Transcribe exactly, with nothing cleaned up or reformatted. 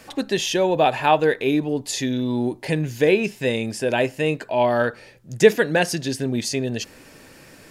With the show about how they're able to convey things that I think are different messages than we've seen in the show.